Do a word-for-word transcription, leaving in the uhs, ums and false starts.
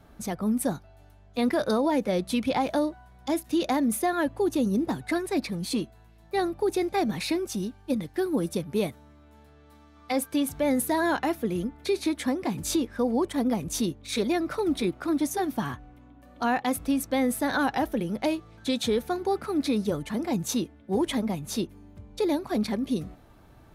下工作，两个额外的 G P I O S T M 三十二 固件引导装载程序，让固件代码升级变得更为简便。S T S P A N 三十二 F 零 支持传感器和无传感器矢量控制控制算法，而 S T S P A N 三十二 F 零 A 支持方波控制有传感器、无传感器。这两款产品